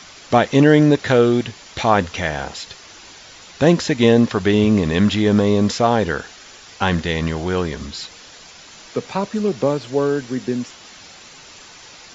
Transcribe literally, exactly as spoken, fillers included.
by entering the code PODCAST. Thanks again for being an M G M A Insider. I'm Daniel Williams. The popular buzzword we've been